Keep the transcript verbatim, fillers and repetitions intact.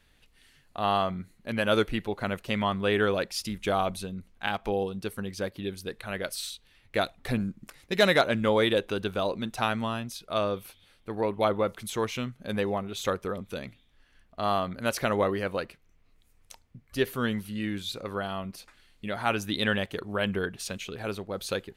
Um, and then other people kind of came on later, like Steve Jobs and Apple and different executives that kind of got got con- they kind of got annoyed at the development timelines of the World Wide Web Consortium, and they wanted to start their own thing. Um, and that's kind of why we have like differing views around, you know, how does the internet get rendered essentially? How does a website get